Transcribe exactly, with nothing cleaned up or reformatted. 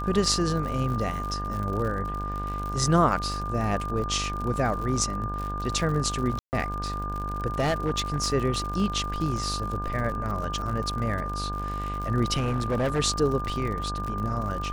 Criticism aimed at, in a word, is not that which, without reason, determines to reject, but that which considers each piece of apparent knowledge on its merits, and retains whatever still appears to be knowledge